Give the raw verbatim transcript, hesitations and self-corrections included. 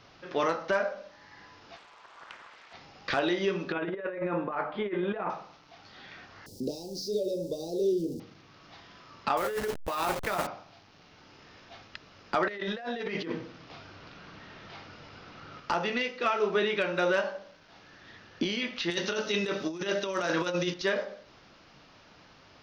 പുറത്ത് കളിയും കളിയരങ്ങും ബാക്കിയെല്ലാം ഡാൻസുകളും ബാലയും. അവിടെ ഒരു പാർക്കാണ്, അവിടെ എല്ലാം ലഭിക്കും. അതിനേക്കാൾ ഉപരി കണ്ടത് ഈ ക്ഷേത്രത്തിന്റെ പൂരത്തോടനുബന്ധിച്ച്